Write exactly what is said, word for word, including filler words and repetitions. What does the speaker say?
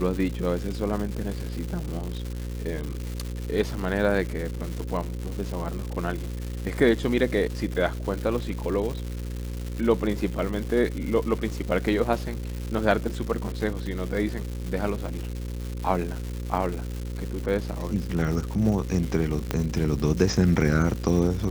lo has dicho, a veces solamente necesitamos eh, esa manera de que de pronto podamos desahogarnos con alguien. Es que de hecho mira que si te das cuenta, los psicólogos lo principalmente lo, lo principal que ellos hacen no es darte el super consejo, sino te dicen déjalo salir, habla, habla, que tú te Y desahogues. claro, es como entre los, entre los dos desenredar todo eso